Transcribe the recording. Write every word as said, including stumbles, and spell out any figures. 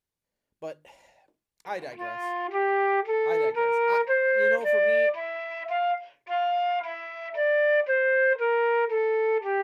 But I digress. I digress. I, you know, for me,